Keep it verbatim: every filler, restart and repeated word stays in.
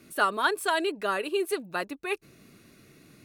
سامان سانہِ گاڑِ ہٕنٛزِ وتہِ پٮ۪ٹھ۔